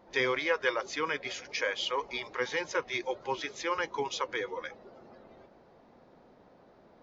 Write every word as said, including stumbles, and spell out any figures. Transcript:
Teoria dell'azione di successo in presenza di opposizione consapevole.